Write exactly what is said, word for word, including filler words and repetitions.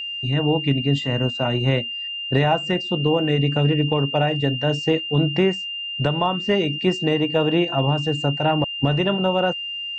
है वो किन किन शहरों से आई है। रियाद से एक सौ दो नई रिकवरी रिकॉर्ड पर आई, जद्दा से उनतीस, दम्माम से इक्कीस नई रिकवरी, अबहा से सत्रह, मदीना मुनव्वरा